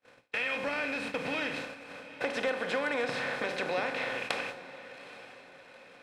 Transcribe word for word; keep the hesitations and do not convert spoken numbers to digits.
Daniel O'Brien, this is the police. Thanks again for joining us, Mister Black.